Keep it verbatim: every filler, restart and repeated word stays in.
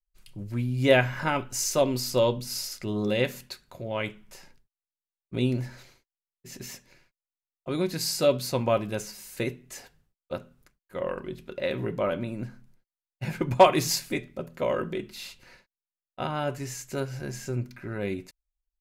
We uh, have some subs left. Quite. I mean, this is. Are we going to sub somebody that's fit but garbage? But everybody, I mean, everybody's fit but garbage. Ah, this stuff isn't great.